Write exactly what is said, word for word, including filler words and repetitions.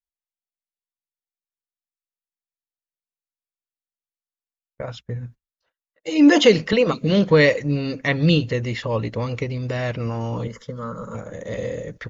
Caspita. E invece il clima comunque mh, è mite di solito, anche d'inverno il clima è più